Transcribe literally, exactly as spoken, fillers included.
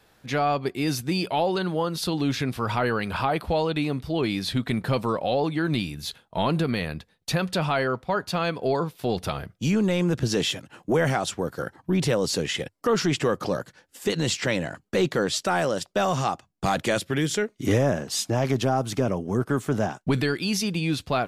Job is the all-in-one solution for hiring high-quality employees who can cover all your needs, on demand, temp to hire, part-time or full-time. You name the position: warehouse worker, retail associate, grocery store clerk, fitness trainer, baker, stylist, bellhop, podcast producer. Yeah, Snagajob's got a worker for that. With their easy-to-use platform,